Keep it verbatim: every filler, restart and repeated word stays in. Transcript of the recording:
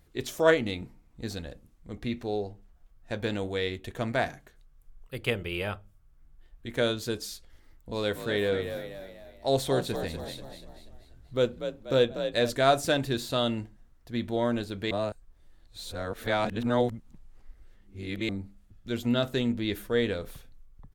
It's frightening, isn't it, when people have been away to come back? It can be, yeah. Because it's, well, they're afraid of all sorts of things. But, but, but as God sent his son to be born as a baby, there's nothing to be afraid of.